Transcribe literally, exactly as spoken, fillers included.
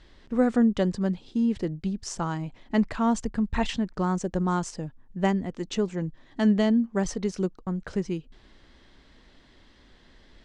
The reverend gentleman heaved a deep sigh, and cast a compassionate glance at the master, then at the children, and then rested his look on Clytie.